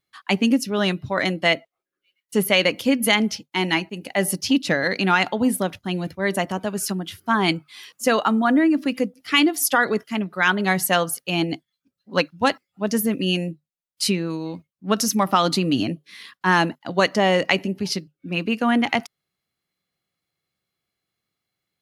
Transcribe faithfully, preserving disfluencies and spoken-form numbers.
I think it's really important that to say that kids and, and I think as a teacher, you know, I always loved playing with words. I thought that was so much fun. So I'm wondering if we could kind of start with kind of grounding ourselves in like, what, what does it mean to, what does morphology mean? Um, what does, I think we should maybe go into et-